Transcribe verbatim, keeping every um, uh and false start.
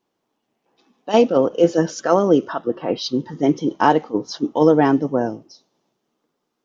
Babel is a scholarly publication presenting articles from all around the world.